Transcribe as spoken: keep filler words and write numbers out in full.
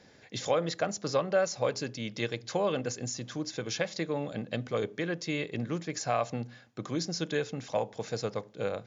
Ich freue mich ganz besonders, heute die Direktorin des Instituts für Beschäftigung und Employability in Ludwigshafen begrüßen zu dürfen, Frau Professor Doktor